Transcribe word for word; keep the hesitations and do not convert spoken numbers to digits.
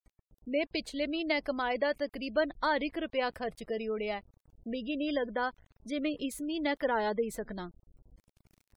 में पिछले म्हीनै कमाए दा तकरीबन हर इक रपेआ खर्च करी ओड़ेआ ऐ। मिगी निं लगदा जे में इस म्हीनै कराया देई सकनां।